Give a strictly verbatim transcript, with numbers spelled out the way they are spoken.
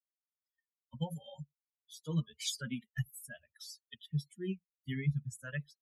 Above all, Stolovich studied aesthetics, its history, theories of aesthetics,